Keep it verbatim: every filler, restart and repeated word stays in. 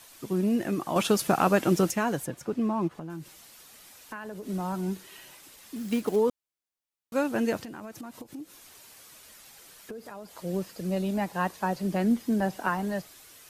Grünen im Ausschuss für Arbeit und Soziales sitzt. Guten Morgen, Frau Lang. Hallo, guten Morgen. Wie groß ist die Sorge, wenn Sie auf den Arbeitsmarkt gucken? Durchaus groß, denn wir erleben ja gerade zwei Tendenzen. Das eine ist